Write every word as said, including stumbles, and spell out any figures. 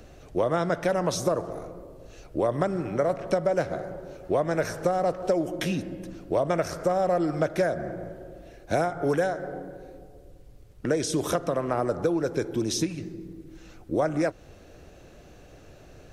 وما كان مصدرها ومن رتب لها ومن اختار التوقيت ومن اختار المكان، هؤلاء ليسوا خطرا على الدولة التونسية.